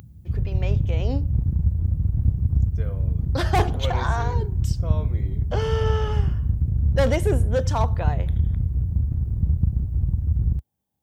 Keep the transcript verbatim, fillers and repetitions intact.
you could be making. Still. I what can't. Is it? Tell me. No, this is the top guy.